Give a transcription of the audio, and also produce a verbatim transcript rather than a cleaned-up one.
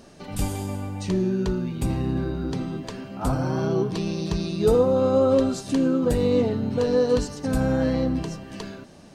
To you, I'll be yours through endless times.